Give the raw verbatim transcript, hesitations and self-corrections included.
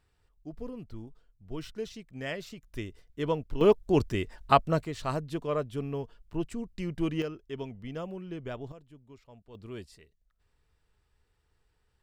উপরন্তু, বৈশ্লেষিক ন্যায় শিখতে এবং প্রয়োগ করতে আপনাকে সাহায্য করার জন্য প্রচুর টিউটোরিয়াল এবং বিনামূল্যে ব্যবহারযোগ্য সম্পদ রয়েছে।